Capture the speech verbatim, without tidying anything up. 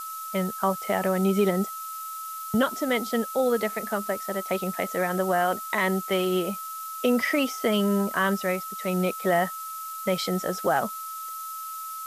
in Aotearoa, New Zealand. Not to mention all the different conflicts that are taking place around the world and the increasing arms race between nuclear nations as well.